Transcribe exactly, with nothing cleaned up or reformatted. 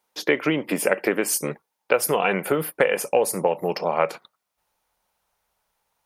der Greenpeace-Aktivisten, das nur einen fünf P S Außenbordmotor hat.